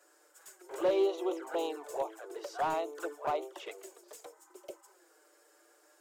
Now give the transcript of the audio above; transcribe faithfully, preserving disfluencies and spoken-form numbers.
blazed with rainwater beside the white chickens.